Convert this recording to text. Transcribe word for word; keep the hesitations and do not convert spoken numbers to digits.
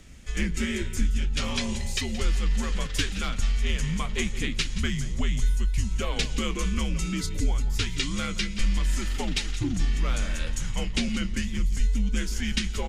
and dead to your dog. So as I grab my Tech nine and my A K, made way for Q-Dog, better known as Quante, lounging in my six four two ride. I'm booming B M C through that city called